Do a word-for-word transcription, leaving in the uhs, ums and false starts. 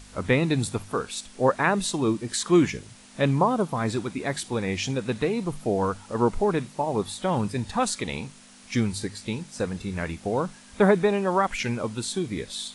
abandons the first, or absolute exclusion, and modifies it with the explanation that the day before a reported fall of stones in Tuscany, June sixteenth, seventeen ninety-four, there had been an eruption of Vesuvius.